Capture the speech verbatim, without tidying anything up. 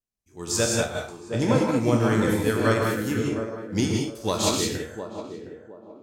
or Zeta, and you might be wondering if they're right for you. Meet PlushCare.